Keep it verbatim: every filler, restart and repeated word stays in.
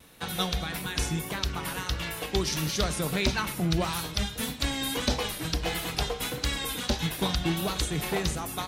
Não vai mais ficar parado, hoje o Joyce é o rei da rua. E quando a certeza bate